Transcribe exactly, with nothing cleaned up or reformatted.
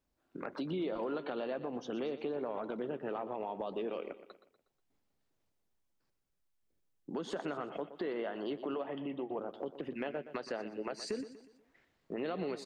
ما تيجي اقول لك على لعبة مسلية كده، لو عجبتك نلعبها مع بعض، ايه رأيك؟ بص، احنا هنحط يعني ايه، كل واحد ليه دور. هتحط في دماغك مثلا ممثل، نلعب